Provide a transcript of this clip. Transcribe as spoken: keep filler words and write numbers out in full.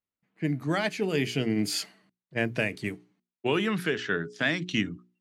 Congratulations and thank you. William Fisher, thank you.